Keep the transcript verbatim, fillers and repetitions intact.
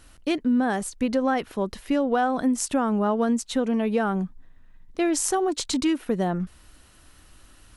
It must be delightful to feel well and strong while one's children are young. There is so much to do for them.